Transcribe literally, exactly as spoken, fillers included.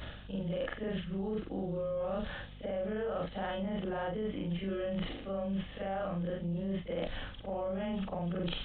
indexes rose overall. Several of China's largest insurance firms fell on the news that foreign competition